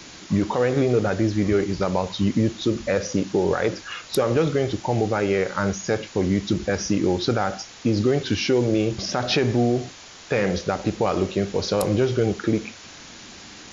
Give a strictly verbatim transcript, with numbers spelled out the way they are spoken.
you currently know that this video is about YouTube S E O, right? So I'm just going to come over here and search for YouTube S E O, so that it's going to show me searchable terms that people are looking for. So I'm just going to click